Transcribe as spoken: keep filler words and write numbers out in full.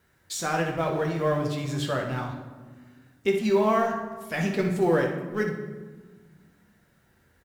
Excited about where you are with Jesus right now? If you are, thank him for it.